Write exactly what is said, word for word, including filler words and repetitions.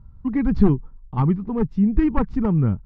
কেটেছো? আমি তো তোমায় চিনতেই পারছিলাম না।